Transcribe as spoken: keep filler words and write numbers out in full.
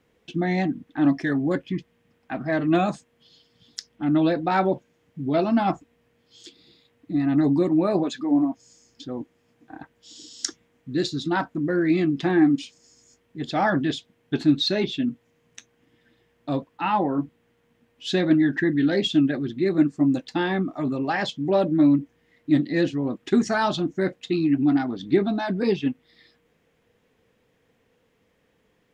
man. I don't care what you, I've had enough. I know that Bible well enough. And I know good and well what's going on. So, uh, this is not the very end times. It's our dispensation of our seven-year tribulation that was given from the time of the last blood moon in Israel of two thousand fifteen, when I was given that vision.